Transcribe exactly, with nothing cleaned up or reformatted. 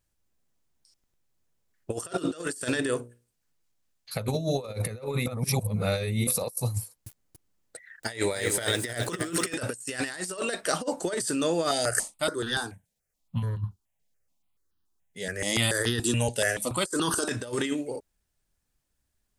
وخدوا الدوري السنه دي اهو. خدوه كدوري ملوش ما ينافس اصلا. ايوه ايوه فعلا، دي حاجة كله بيقول كده، بس يعني عايز اقول لك اهو كويس ان هو خدوا يعني. مم. يعني هي هي دي النقطه يعني، فكويس ان هو خد الدوري و...